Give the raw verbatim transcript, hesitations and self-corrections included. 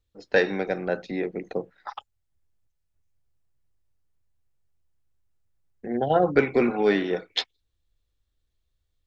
उस टाइप में करना चाहिए फिर तो। हाँ बिल्कुल वही है।